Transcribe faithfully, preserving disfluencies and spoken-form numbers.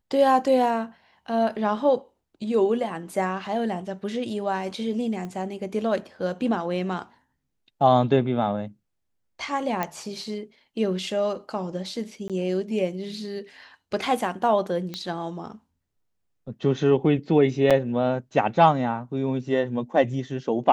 对呀，对呀，呃，然后有两家，还有两家不是 E Y，就是另两家那个 Deloitte 和毕马威嘛。嗯，对，毕马威。他俩其实有时候搞的事情也有点就是不太讲道德，你知道吗？就是会做一些什么假账呀，会用一些什么会计师手法。